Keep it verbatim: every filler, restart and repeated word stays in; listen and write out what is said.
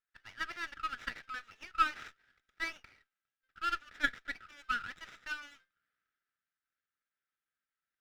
Let me know in the comment section below what you guys think. Carnival track's pretty cool, but I just don't